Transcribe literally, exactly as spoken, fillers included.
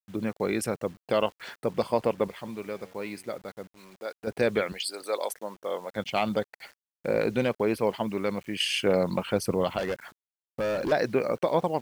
الدنيا كويسة، طب تعرف طب ده خطر، ده بالحمد لله ده كويس، لا ده كان ده, ده تابع مش زلزال اصلا، انت ما كانش عندك آه، الدنيا كويسة والحمد لله ما فيش آه، مخاسر ولا حاجة. فلا الد- اه طبعا